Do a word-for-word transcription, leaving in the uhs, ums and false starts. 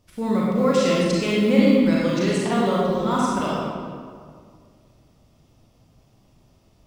Perform abortions to get admitting privileges at a local hospital.